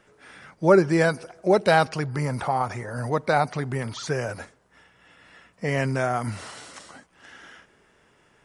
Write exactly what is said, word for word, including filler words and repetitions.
what is the what's actually being taught here, and what's actually being said. And um,